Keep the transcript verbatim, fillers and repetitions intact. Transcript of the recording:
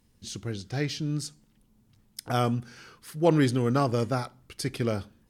digital presentations. Um, for one reason or another, that particular